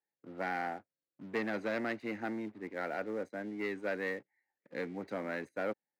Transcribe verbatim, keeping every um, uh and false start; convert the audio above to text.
و به نظر من که همین قلعه رو اصلا یه ذره متمایزتر